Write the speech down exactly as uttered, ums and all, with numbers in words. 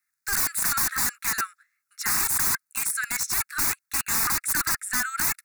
तो हम सब आह्वान केलहुँ जाहिसँ ई सुनिश्चित होइ कि ग्राहक सभक जरूरत